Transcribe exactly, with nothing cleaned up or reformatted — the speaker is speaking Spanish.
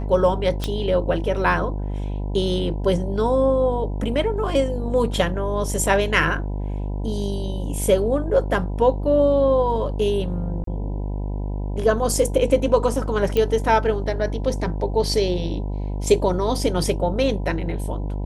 Colombia, Chile o cualquier lado, eh, pues no, primero no es mucha, no se sabe nada, y segundo tampoco, em, digamos, este, este tipo de cosas como las que yo te estaba preguntando a ti, pues tampoco se, se conocen o se comentan en el fondo.